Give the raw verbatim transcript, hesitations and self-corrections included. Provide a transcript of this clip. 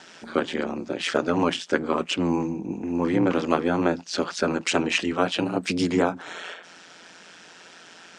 Chodzi o świadomość tego, o czym mówimy, rozmawiamy, co chcemy przemyśliwać. No, a Wigilia